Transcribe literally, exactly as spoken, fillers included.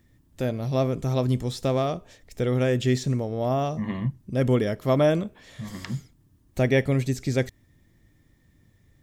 ten hlav, ta hlavní postava, kterou hraje Jason Momoa, mm-hmm. neboli Aquaman, mm-hmm. tak jak on vždycky zak...